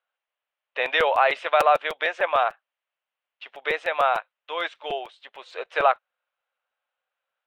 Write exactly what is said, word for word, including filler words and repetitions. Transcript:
Entendeu? Aí você vai lá ver o Benzema. Tipo, Benzema, dois gols, tipo, sei lá,